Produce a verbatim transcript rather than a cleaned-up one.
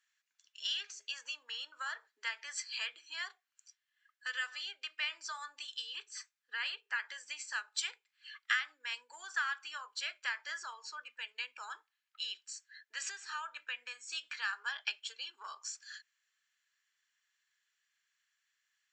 Eats is the main verb, that is head here. Ravi depends on the eats, right? That is the subject. And mangoes are the object, that is also dependent on eats. This is how dependency grammar actually works.